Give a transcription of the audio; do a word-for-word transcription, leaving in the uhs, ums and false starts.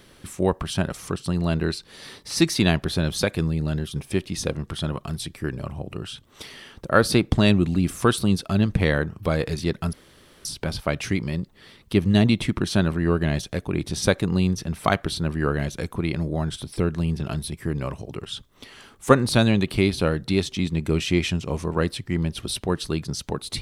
four percent of first lien lenders, sixty-nine percent of second lien lenders, and fifty-seven percent of unsecured note holders. The R S A plan would leave first liens unimpaired via as yet unspecified treatment, give ninety-two percent of reorganized equity to second liens and five percent of reorganized equity and warrants to third liens and unsecured note holders. Front and center in the case are D S G's negotiations over rights agreements with sports leagues and sports teams.